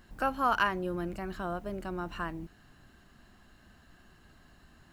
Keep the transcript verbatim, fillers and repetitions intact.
ก็พออ่านอยู่เหมือนกันค่ะว่าเป็นกรรมพันธุ์